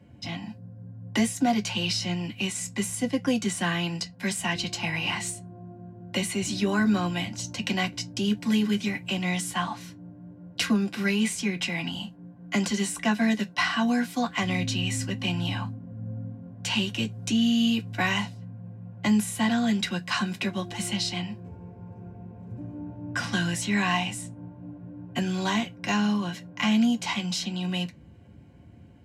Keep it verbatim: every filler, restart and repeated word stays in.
This meditation is specifically designed for Sagittarius. This is your moment to connect deeply with your inner self, to embrace your journey, and to discover the powerful energies within you. Take a deep breath and settle into a comfortable position. Close your eyes and let go of any tension you may